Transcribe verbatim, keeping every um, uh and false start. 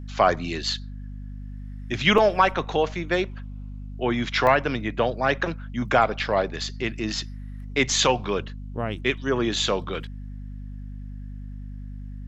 five years. If you don't like a coffee vape, or you've tried them and you don't like them, you got to try this. It is, it's so good. Right. It really is so good.